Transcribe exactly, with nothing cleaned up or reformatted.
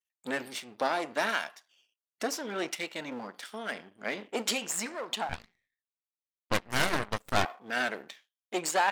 And if you buy that, it doesn't really take any more time, right? It takes zero time. But now the thought mattered. Exactly.